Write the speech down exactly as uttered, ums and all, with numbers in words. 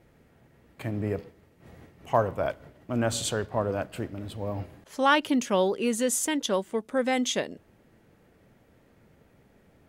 can be a part of that, a necessary part of that treatment as well. Fly control is essential for prevention.